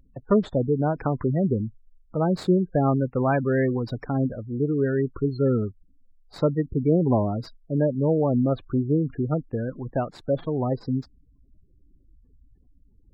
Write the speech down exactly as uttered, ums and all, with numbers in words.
At first I did not comprehend him, but I soon found that the library was a kind of literary preserve, subject to game laws, and that no one must presume to hunt there without special license